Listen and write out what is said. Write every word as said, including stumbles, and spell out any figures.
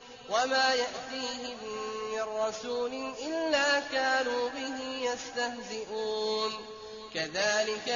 وَمَا يَأْتِيهِم مِّن رَّسُولٍ إِلَّا كَانُوا بِهِ يَسْتَهْزِئُونَ كَذَٰلِكَ